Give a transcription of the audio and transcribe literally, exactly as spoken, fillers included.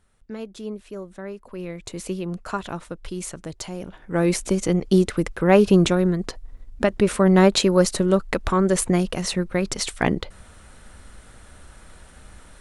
made Jean feel very queer to see him cut off a piece of the tail, roast it and eat with great enjoyment, but before night she was to look upon the snake as her greatest friend.